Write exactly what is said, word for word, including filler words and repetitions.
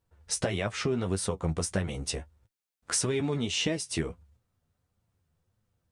стоявшую на высоком постаменте. К своему несчастью,